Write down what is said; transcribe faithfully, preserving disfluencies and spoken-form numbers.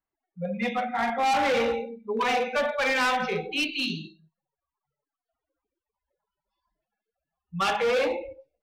બંને પર કાંટો આવે તો આ એક જ પરિણામ છે ટીટી. માટે